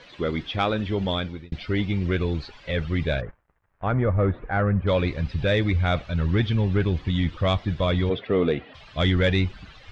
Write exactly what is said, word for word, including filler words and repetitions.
where we challenge your mind with intriguing riddles every day. I'm your host, Aaron Jolly, and today we have an original riddle for you crafted by yours truly. Are you ready?